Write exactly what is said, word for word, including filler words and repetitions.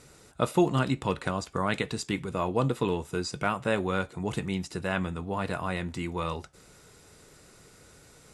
a fortnightly podcast where I get to speak with our wonderful authors about their work and what it means to them and the wider I M D world.